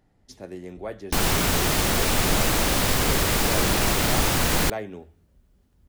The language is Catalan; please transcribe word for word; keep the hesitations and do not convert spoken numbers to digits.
Llista de llenguatges de... l'Ainu.